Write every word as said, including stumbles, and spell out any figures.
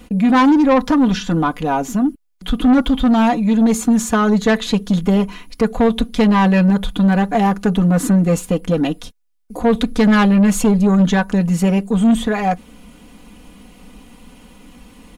güvenli bir ortam oluşturmak lazım. Tutuna tutuna yürümesini sağlayacak şekilde işte koltuk kenarlarına tutunarak ayakta durmasını desteklemek. Koltuk kenarlarına sevdiği oyuncakları dizerek uzun süre ayak